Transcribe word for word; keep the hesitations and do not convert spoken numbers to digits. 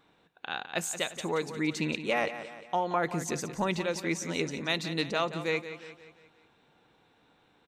uh, a step towards reaching it yet. Allmark has disappointed us recently, as we mentioned, Nedeljkovic.